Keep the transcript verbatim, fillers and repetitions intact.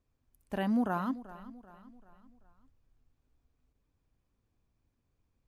Tremura.